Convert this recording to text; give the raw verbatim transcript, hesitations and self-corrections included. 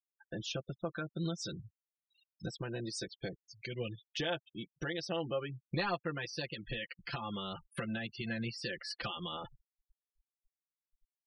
and shut the fuck up and listen. That's my ninety-six pick. Good one. Jeff, bring us home, Bubby. Now for my second pick, comma, from nineteen ninety-six, comma.